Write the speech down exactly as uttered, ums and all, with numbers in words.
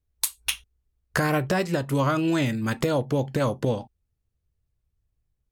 Karatac latwok angwen ma te opok te opok.